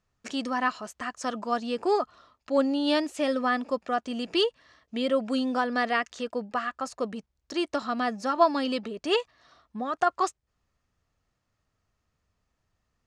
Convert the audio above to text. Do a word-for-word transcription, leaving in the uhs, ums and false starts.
द्वारा हस्ताक्षर गरिएको पोन्नियिन सेल्वानको प्रतिलिपि मेरो बुइँगलमा राखिएको बाकसको भित्री तहमा जब मैले भेटेँ म त कस्तो